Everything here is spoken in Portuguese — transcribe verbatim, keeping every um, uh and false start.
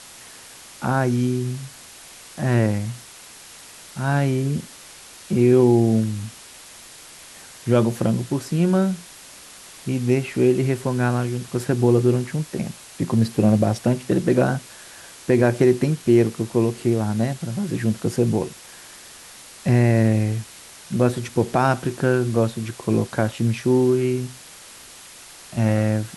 Aí, é, aí eu jogo o frango por cima e deixo ele refogar lá junto com a cebola durante um tempo. Fico misturando bastante para ele pegar, pegar aquele tempero que eu coloquei lá, né, para fazer junto com a cebola. É, gosto de pôr páprica, gosto de colocar chimichurri, é,